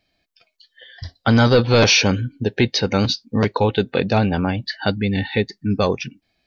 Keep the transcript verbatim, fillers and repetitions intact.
Another version, "The Pizza Dance", recorded by Dynamite, had been a hit in Belgium.